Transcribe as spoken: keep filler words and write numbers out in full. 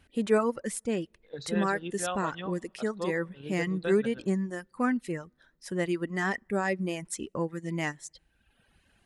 He drove a stake to mark the spot where the killdeer hen brooded in the cornfield so that he would not drive Nancy over the nest.